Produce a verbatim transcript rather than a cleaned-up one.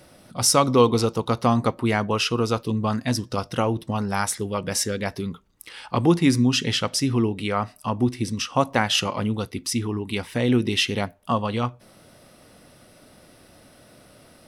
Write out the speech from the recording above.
A Szakdolgozatok a tankapujából sorozatunkban ezúttal Trautmann Lászlóval beszélgetünk. A buddhizmus és a pszichológia, a buddhizmus hatása a nyugati pszichológia fejlődésére, avagy a